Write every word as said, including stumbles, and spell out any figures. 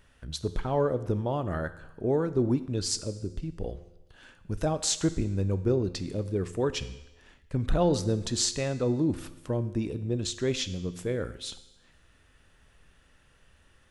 the power of the monarch or the weakness of the people, without stripping the nobility of their fortune, compels them to stand aloof from the administration of affairs.